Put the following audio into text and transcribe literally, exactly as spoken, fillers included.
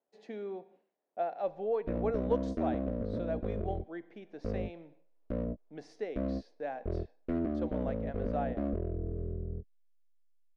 to uh, avoid and what it looks like so that we won't repeat the same mistakes that someone like Amaziah